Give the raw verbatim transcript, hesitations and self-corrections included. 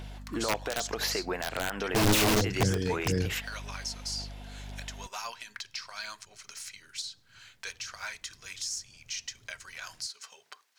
L'opera prosegue narrando le vicende dei due poeti.